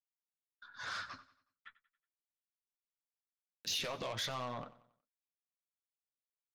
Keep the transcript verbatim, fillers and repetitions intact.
小岛上